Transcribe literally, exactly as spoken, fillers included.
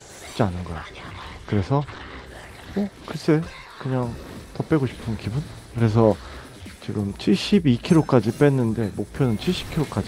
쉽지 않은 거야. 그래서 어? 글쎄 그냥 더 빼고 싶은 기분? 그래서 지금 칠십이 킬로그램까지 뺐는데 목표는 칠십 킬로그램까지